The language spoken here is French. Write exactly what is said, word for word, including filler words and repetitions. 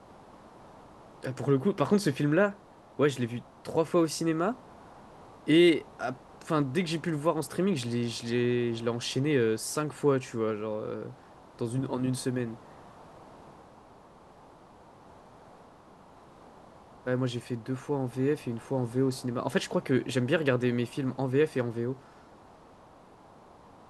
Ah, pour le coup, par contre, ce film-là, ouais, je l'ai vu trois fois au cinéma. Et ah, enfin, dès que j'ai pu le voir en streaming, je l'ai, je l'ai, je l'ai enchaîné euh, cinq fois, tu vois, genre euh, dans une, en une semaine. Ouais, moi j'ai fait deux fois en V F et une fois en V O au cinéma. En fait, je crois que j'aime bien regarder mes films en V F et en V O.